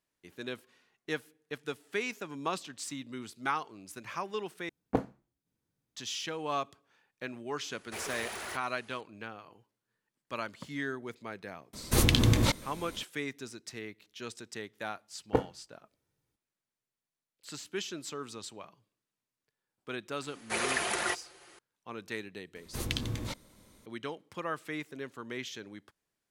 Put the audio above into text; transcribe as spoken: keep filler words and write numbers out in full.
And if, if, if the faith of a mustard seed moves mountains, then how little faith to show up and worship and say, God, I don't know, but I'm here with my doubts. How much faith does it take just to take that small step? Suspicion serves us well, but it doesn't move us on a day-to-day basis. And we don't put our faith in information, we put